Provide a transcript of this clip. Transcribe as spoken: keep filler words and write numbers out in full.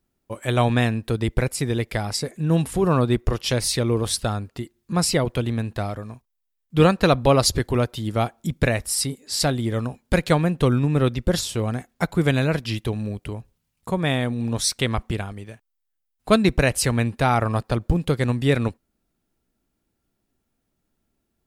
e l'aumento dei prezzi delle case non furono dei processi a loro stanti, ma si autoalimentarono. Durante la bolla speculativa i prezzi salirono perché aumentò il numero di persone a cui venne elargito un mutuo, come uno schema a piramide. Quando i prezzi aumentarono a tal punto che non vi erano